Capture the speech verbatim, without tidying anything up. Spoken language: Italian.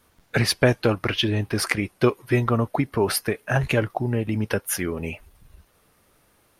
Rispetto al precedente scritto vengono qui poste anche alcune limitazioni.